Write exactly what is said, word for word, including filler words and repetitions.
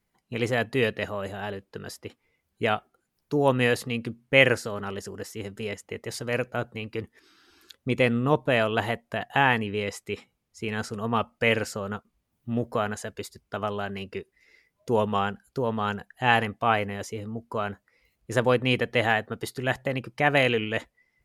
ja lisää työtehoa ihan älyttömästi. Ja tuo myös niin kuin persoonallisuudessa siihen viestiin, että jos sä vertaat, niin kuin, miten nopea on lähettää ääniviesti, siinä on sun oma persoona mukana, sä pystyt tavallaan niin kuin tuomaan, tuomaan äänen painoja siihen mukaan, ja sä voit niitä tehdä, että mä pystyn lähteä niin kuin kävelylle